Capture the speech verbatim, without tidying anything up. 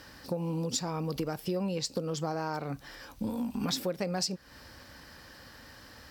con mucha motivación y esto nos va a dar más fuerza y más